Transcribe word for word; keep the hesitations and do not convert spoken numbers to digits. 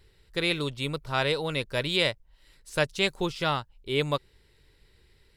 घरेलू जिम थाह्‌र होने करियै सच्चैं खुश आं। एह् मक